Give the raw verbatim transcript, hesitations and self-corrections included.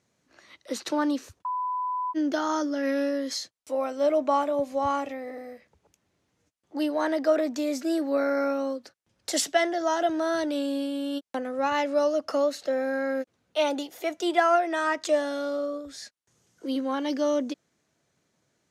is twenty dollars for a little bottle of water. We want to go to Disney World to spend a lot of money on a ride roller coaster and eat fifty dollar nachos. We want to go